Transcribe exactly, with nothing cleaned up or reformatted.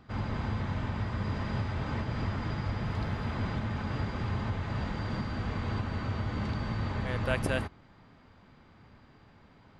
Okay, back to